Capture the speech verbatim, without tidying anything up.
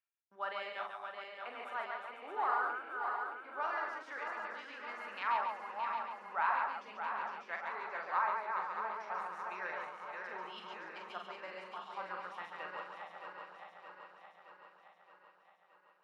what if, what if, and it's like, or your brother or sister is completely missing out on radically changing the trajectory of their life because you don't trust the spirit to lead you in something that is one hundred percent biblical.